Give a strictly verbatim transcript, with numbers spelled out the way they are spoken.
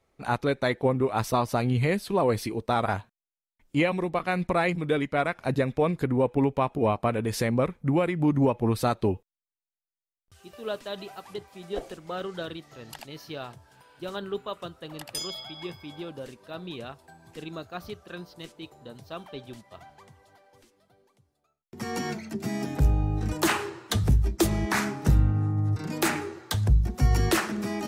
atlet taekwondo asal Sangihe, Sulawesi Utara. Ia merupakan peraih medali perak ajang P O N ke dua puluh Papua pada Desember dua ribu dua puluh satu. Itulah tadi update video terbaru dari Transnesia. Jangan lupa pantengin terus video-video dari kami ya. Terima kasih Transnetik dan sampai jumpa.